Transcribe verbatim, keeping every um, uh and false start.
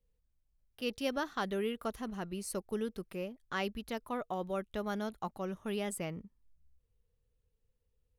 কেতিয়াবা সাদৰীৰ কথা ভাবি চকুলো টোকে আই পিতাকৰ অবৰ্তমানত অকলশৰীয়া যেন